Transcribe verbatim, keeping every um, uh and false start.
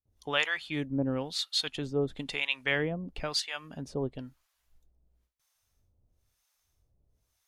Lighter-hued minerals, such as those containing barium, calcium, and silicon.